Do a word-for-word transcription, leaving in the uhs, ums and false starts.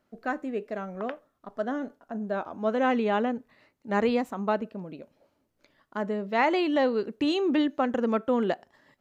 உட்காத்தி வைக்கிறாங்களோ அப்போ தான் அந்த முதலாளியால் நிறையா சம்பாதிக்க முடியும். அது வேலையில் டீம் பில்ட் பண்ணுறது மட்டும் இல்லை,